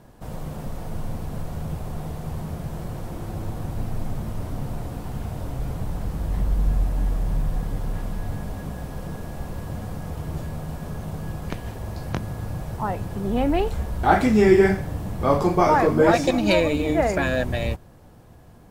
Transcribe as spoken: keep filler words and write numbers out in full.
Right, can you hear me? I can hear you. Welcome back, right, I can hear you, Fairman.